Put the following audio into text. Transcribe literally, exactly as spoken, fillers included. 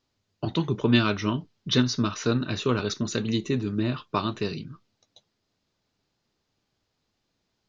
En tant que premier adjoint, James Marsden assure la responsabilité de maire par intérim.